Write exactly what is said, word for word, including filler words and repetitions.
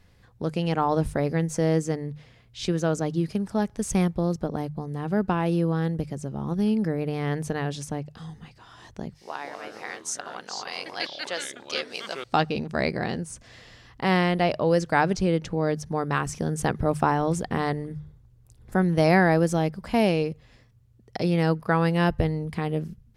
looking at all the fragrances, and she was always like, you can collect the samples, but like, we'll never buy you one because of all the ingredients. And I was just like, oh my God, like, why are my parents so annoying? Like, just give me the fucking fragrance. And I always gravitated towards more masculine scent profiles. And from there, I was like, okay, you know, growing up and kind of